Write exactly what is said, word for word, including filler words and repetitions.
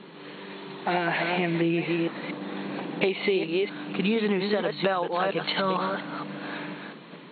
Uh, and the A C. Could use a new set of belts, I could tell.